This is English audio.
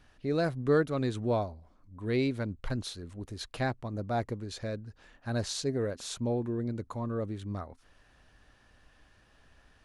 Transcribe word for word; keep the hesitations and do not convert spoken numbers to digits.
He left Bert on his wall, grave and pensive, with his cap on the back of his head and a cigarette smouldering in the corner of his mouth.